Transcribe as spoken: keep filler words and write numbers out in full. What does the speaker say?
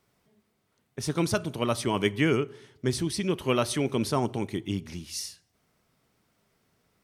Et c'est comme ça notre relation avec Dieu, mais c'est aussi notre relation comme ça en tant qu'Église.